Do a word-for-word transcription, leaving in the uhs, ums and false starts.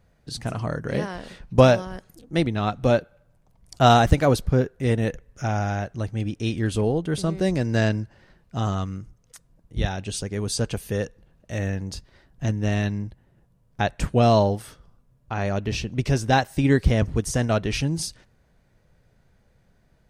is kind of hard, right? Yeah, but maybe not. But uh, I think I was put in it at like maybe eight years old or something. Mm-hmm. And then, um, yeah, just like it was such a fit. And, and then at twelve, I auditioned because that theater camp would send auditions